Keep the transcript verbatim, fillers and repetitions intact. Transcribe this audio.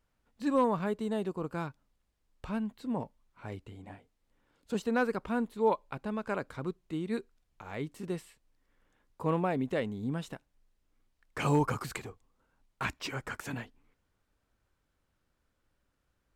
ズボンを履いていないどころか、パンツも履いていない。そしてなぜかパンツを頭からかぶっているあいつです。この前みたいに言いました。顔を隠すけど、あっちは隠さない。